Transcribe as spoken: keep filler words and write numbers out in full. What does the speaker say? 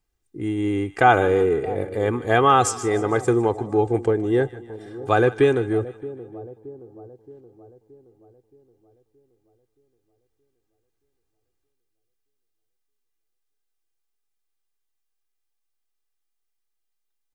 E, cara, é, é, é é massa, assim, ainda mais tendo uma co- boa companhia, vale a pena, viu?